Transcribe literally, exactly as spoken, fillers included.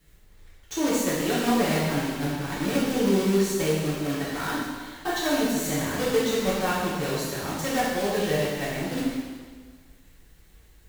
Čuli ste dio nove reklamne kampanje u Real Statement on Demand, a čelnici se nadaju da će potaknuti Australce da podrže referendum